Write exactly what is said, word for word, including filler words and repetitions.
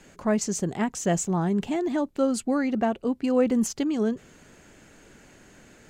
Crisis and Access Line can help those worried about opioid and stimulant